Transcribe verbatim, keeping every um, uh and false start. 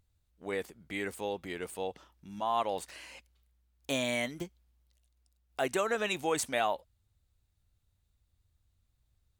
with beautiful, beautiful models. And I don't have any voicemail